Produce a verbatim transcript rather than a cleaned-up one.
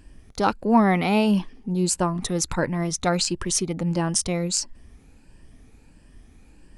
Duck Warren, eh? mused Thong to his partner as Darcy preceded them downstairs.